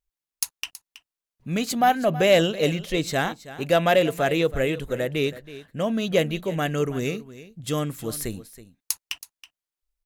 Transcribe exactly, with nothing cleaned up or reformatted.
Mich mar Nobel e Literature higa mar eluf ariyo prariyo kod adek nomi jandiko ma Norway John Fosse.